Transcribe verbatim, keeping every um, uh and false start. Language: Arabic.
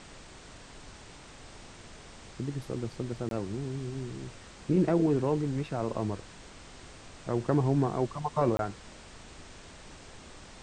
اديك السؤال ده، السؤال ده سهل أوي. مين أول راجل مشي على القمر؟ أو كما هم أو كما قالوا يعني.